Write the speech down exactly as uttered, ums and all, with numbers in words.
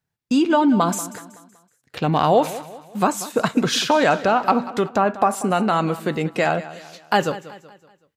Elon Musk, Klammer auf, was für ein bescheuerter, aber total passender Name für den Kerl. Also,